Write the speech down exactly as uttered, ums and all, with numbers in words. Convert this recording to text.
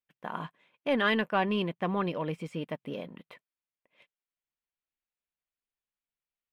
kertaa. En ainakaan niin, että moni olisi siitä tiennyt.